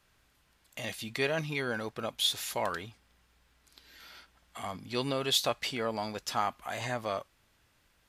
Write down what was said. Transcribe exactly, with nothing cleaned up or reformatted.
And if you go down here and open up Safari, um, you'll notice up here along the top I have a